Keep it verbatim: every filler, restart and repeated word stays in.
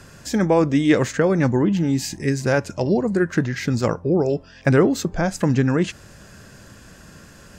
The thing about the Australian Aborigines is that a lot of their traditions are oral and they're also passed from generation